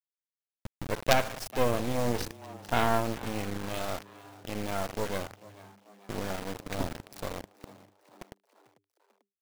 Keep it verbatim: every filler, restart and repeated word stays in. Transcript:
But that's the nearest town in uh, in uh, Boga, where I was born. So